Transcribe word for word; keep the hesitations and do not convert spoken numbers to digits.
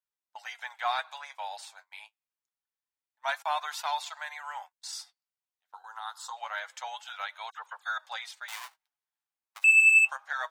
Believe in God, believe also in me. In my Father's house are many rooms. If it were not so, would I have told you that I go to prepare a place for you? Prepare a